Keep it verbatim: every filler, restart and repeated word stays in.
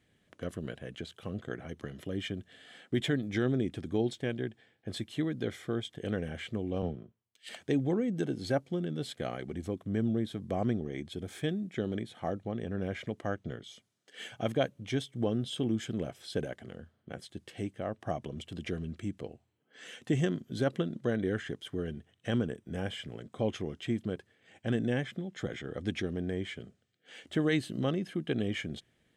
government had just conquered hyperinflation, returned Germany to the gold standard, and secured their first international loan. They worried that a Zeppelin in the sky would evoke memories of bombing raids and offend Germany's hard-won international partners. "I've got just one solution left," said Eckener. "That's to take our problems to the German people." To him, Zeppelin brand airships were an eminent national and cultural achievement and a national treasure of the German nation. To raise money through donations